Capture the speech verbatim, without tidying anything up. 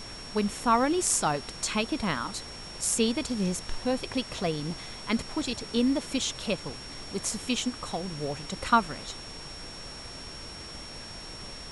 When thoroughly soaked, take it out, see that it is perfectly clean, and put it in the fish kettle with sufficient cold water to cover it.